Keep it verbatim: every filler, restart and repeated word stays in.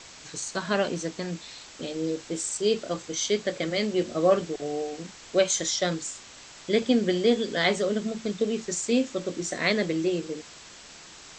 في الصحراء اذا كان يعني في الصيف او في الشتاء كمان بيبقى برضو وحشة الشمس. لكن بالليل عايزة اقولك ممكن تبقي في الصيف وتبقي سقعانة بالليل.